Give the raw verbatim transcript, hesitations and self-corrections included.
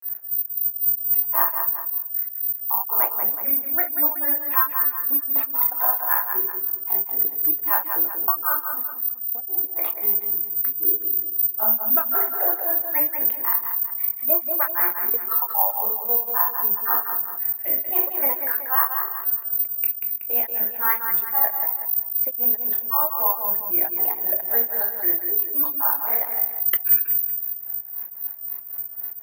All right, right, right. You've written the word cat. We talked about cat. And to speak cat and a song. What is it? And to speak a mouse. Right, right, cat. This rhyme is called the Little Laughing Mouse. And we're going to clap and rhyme together. So you can just follow along. Yeah, yeah. Every person is going to